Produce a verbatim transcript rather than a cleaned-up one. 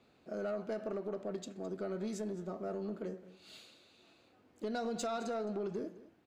அதெல்லாம் பேப்பரில் கூட படிச்சிருப்போம். அதுக்கான ரீசன் இது தான், வேறு ஒன்றும் கிடையாது. என்ன ஆகும், சார்ஜ் ஆகும் பொழுது